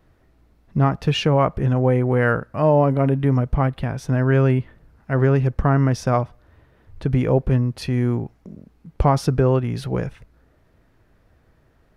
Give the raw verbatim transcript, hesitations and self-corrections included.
not to show up in a way where, oh, I got to do my podcast. And I really, I really had primed myself to be open to possibilities with